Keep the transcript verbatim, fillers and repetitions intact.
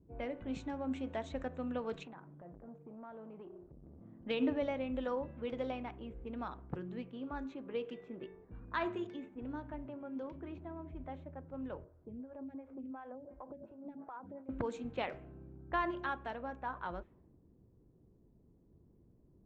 Director Krishna Vamsi దర్శకత్వంలో వచ్చిన గద్దం సినిమాలోనిది. రెండు వేల రెండులో విడుదలైన ఈ సినిమా పృథ్వీకి మంచి బ్రేక్ ఇచ్చింది. అయితే ఈ సినిమా కంటే ముందు కృష్ణవంశీ దర్శకత్వంలో సింధూరం అనే సినిమాలో ఒక చిన్న పాత్రని పోషించాడు. కానీ ఆ తర్వాత అవ